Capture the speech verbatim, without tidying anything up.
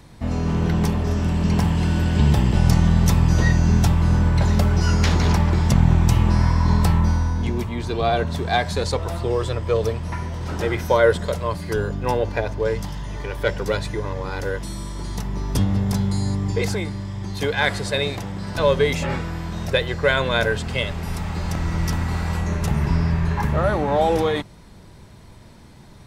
You would use the ladder to access upper floors in a building. Maybe fires cutting off your normal pathway. You can effect a rescue on a ladder. Basically, to access any elevation that your ground ladders can't. All right, we're all the way